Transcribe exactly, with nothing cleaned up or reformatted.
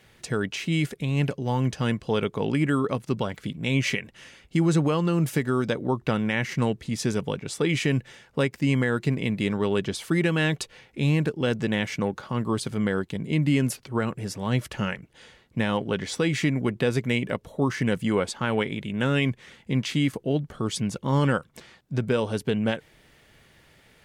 Territory chief and longtime political leader of the Blackfeet Nation. He was a well-known figure that worked on national pieces of legislation like the American Indian Religious Freedom Act and led the National Congress of American Indians throughout his lifetime. Now, legislation would designate a portion of U S Highway eighty-nine in Chief Old Person's honor. The bill has been met